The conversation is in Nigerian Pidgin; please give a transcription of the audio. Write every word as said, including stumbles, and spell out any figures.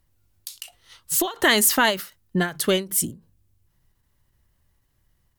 four times five na twenty.